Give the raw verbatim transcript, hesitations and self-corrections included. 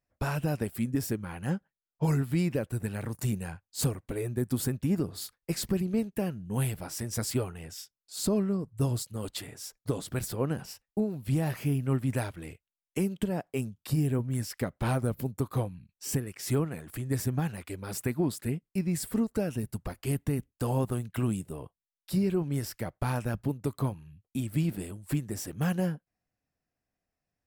¿Pada de fin de semana? Olvídate de la rutina. Sorprende tus sentidos. Experimenta nuevas sensaciones. Solo dos noches, dos personas, un viaje inolvidable. Entra en quiero mi escapada punto com, selecciona el fin de semana que más te guste y disfruta de tu paquete todo incluido. quiero mi escapada punto com y vive un fin de semana